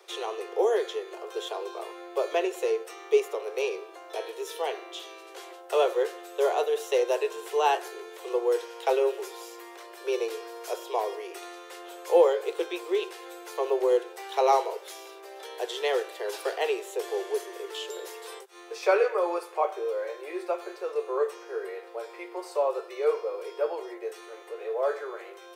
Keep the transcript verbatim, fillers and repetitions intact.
on the origin of the chalumeau, but many say, based on the name, that it is French. However, there are others say that it is Latin from the word calumus, meaning a small reed. Or it could be Greek from the word kalamos, a generic term for any simple wooden instrument. The chalumeau was popular and used up until the Baroque period, when people saw that the oboe, a double reed instrument with a larger range,